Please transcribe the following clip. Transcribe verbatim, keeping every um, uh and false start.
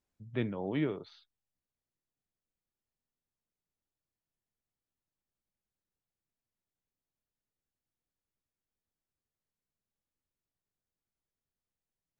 De novios.